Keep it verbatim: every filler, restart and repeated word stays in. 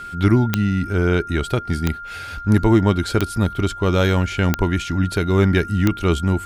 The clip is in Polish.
Drugi e, i ostatni z nich, Niepokój młodych serc, na który składają się powieści Ulica Gołębia i Jutro znów